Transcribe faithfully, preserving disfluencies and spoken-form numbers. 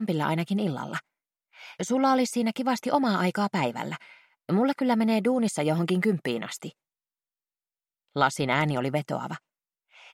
kampilla ainakin illalla. Sulla olisi siinä kivasti omaa aikaa päivällä. Mulla kyllä menee duunissa johonkin kymppiin asti. Lassin ääni oli vetoava.